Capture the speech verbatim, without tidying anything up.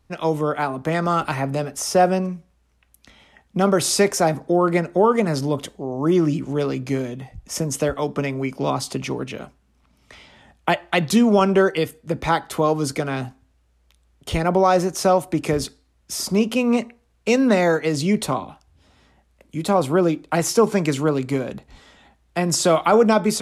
over Alabama. I have them at seven. Number six, I have Oregon. Oregon has looked really, really good since their opening week loss to Georgia. I, I do wonder if the Pac twelve is going to cannibalize itself, because sneaking in there is Utah. Utah is really, I still think is really good. And so I would not be surprised